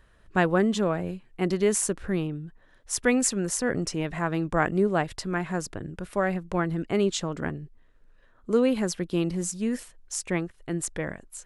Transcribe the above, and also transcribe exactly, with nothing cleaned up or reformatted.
My one joy, and it is supreme, springs from the certainty of having brought new life to my husband before I have borne him any children. Louis has regained his youth, strength, and spirits.